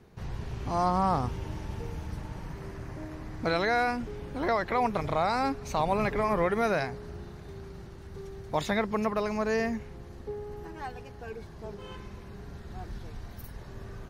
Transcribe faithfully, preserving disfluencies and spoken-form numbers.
మరి ఎలాగా ఎలాగ ఎక్కడ ఉంటాంట్రా? సామాన్లు ఎక్కడ ఉన్నా? రోడ్డు మీద వర్షం గడి పడినప్పుడు ఎలాగ మరి?